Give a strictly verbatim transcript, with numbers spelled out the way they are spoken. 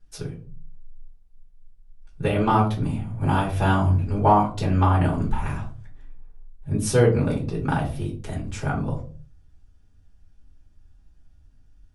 two. They mocked me when I found and walked in mine own path, and certainly did my feet then tremble.